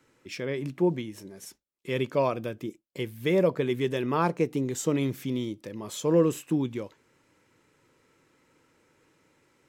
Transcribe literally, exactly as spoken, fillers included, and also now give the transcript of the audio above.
crescere il tuo business. E ricordati, è vero che le vie del marketing sono infinite, ma solo lo studio